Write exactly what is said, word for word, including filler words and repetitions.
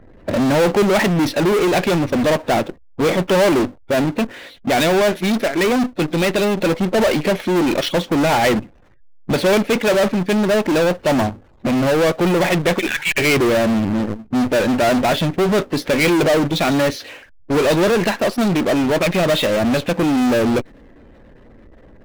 ان هو كل واحد بيسالوه ايه الاكله المفضله بتاعته ويحطها له، فاهم انت؟ يعني هو في فعليا ثلاثمية وتلاتة وتلاتين طبق يكفوا الاشخاص كلها عادي. بس هو الفكره بقى في الفيلم دوت اللي هو الطمع، ان هو كل واحد بياكل اكل غيره. يعني انت انت انت عشان فوفا تستغل بقى وتدوس على الناس، والادوار اللي تحت اصلا بيبقى الوضع فيها بشع. يعني الناس بتاكل